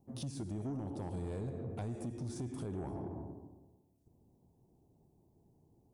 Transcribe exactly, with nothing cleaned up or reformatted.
qui se déroule en temps réel, a été poussé très loin.